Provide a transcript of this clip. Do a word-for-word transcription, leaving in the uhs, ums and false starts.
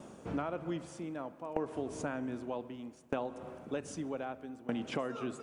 Now that we've seen how powerful Sam is while being stealth, let's see what happens when he charges